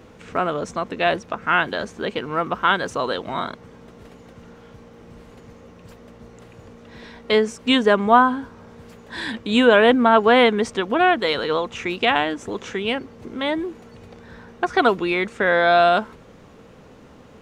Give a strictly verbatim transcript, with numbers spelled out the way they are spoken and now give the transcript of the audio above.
in front of us, not the guys behind us. They can run behind us all they want. Excusez-moi. You are in my way, Mister What are they? Like little tree guys? Little tree ant men? That's kind of weird for, uh...